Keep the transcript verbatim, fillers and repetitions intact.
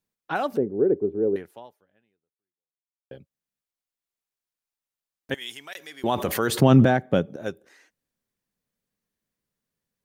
I don't think Riddick was really at fault for any of them. Maybe he might maybe want the first one back, but uh,